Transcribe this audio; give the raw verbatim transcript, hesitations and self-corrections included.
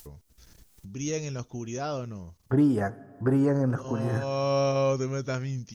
¿Brillan en la oscuridad o no? Brillan, brillan en la oscuridad. No, te me estás mintiendo.